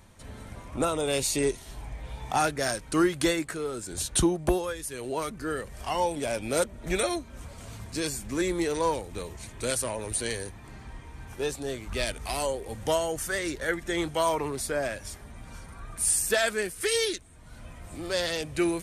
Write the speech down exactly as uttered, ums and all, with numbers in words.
None of that shit. I got three gay cousins, two boys and one girl. I don't got nothing, you know? Just leave me alone, though. That's all I'm saying. This nigga got all a bald fade, everything bald on the sides. Seven feet? Man, dude.